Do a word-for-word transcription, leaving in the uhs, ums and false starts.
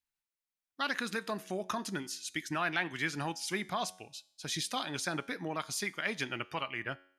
Radeka's lived on four continents, speaks nine languages and holds three passports, so she's starting to sound a bit more like a secret agent than a product leader.